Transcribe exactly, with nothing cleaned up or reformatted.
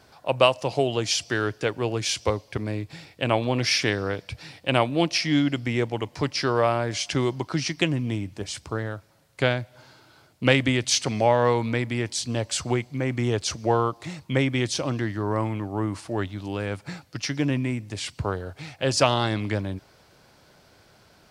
about the Holy Spirit that really spoke to me, and I want to share it. And I want you to be able to put your eyes to it because you're going to need this prayer, okay? Maybe it's tomorrow, maybe it's next week, maybe it's work, maybe it's under your own roof where you live, but you're going to need this prayer, as I am going to.